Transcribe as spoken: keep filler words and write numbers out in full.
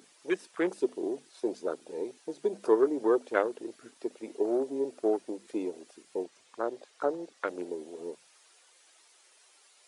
This principle, since that day, has been thoroughly worked out in practically all the important fields of both the plant and amino world.